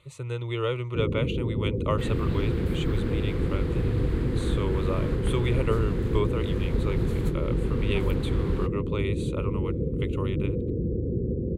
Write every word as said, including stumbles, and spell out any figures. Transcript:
Yes, and then we arrived in Budapest and we went our separate ways because she was meeting friends and so was I. So we had our both our evenings. Like uh, for me, I went to a burger place. I don't know what Victoria did.